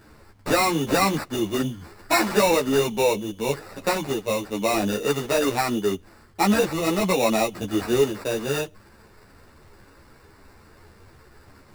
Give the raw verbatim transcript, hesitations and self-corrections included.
John, John speaking. Thanks to all of you who bought me books. Thank you folks for buying it. It was very handy. And there's another one out pretty soon, it says here.